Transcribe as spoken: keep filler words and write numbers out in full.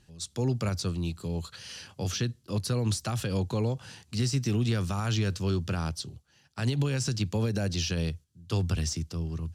o spolupracovníkoch, o, všet, o celom stave okolo, kde si tí ľudia vážia tvoju prácu. A neboja sa ti povedať, že dobre si to urobil.